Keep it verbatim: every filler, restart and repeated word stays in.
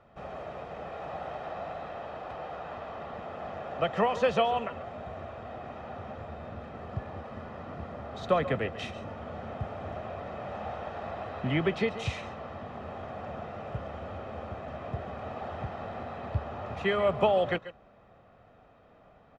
The cross is on. Stojkovic. Ljubicic. Pure ball.